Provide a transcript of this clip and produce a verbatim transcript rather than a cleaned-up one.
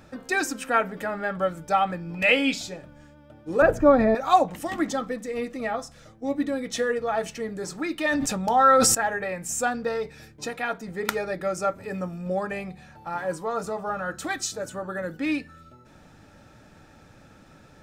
Do subscribe to become a member of the Domination. Let's go ahead. Oh, before we jump into anything else, we'll be doing a charity live stream this weekend, tomorrow, Saturday, and Sunday. Check out the video that goes up in the morning, uh, as well as over on our Twitch. That's where we're going to be.